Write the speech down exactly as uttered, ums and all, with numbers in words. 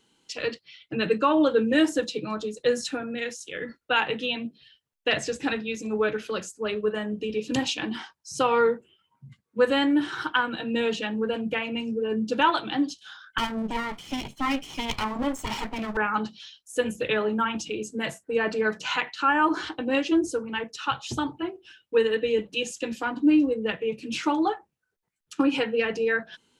and that the goal of immersive technologies is to immerse you. But again, that's just kind of using the word reflexively within the definition. So within um, immersion, within gaming, within development, um, there are key, three key elements that have been around since the early nineties, and that's the idea of tactile immersion. So when I touch something, whether it be a desk in front of me, whether that be a controller, we have the idea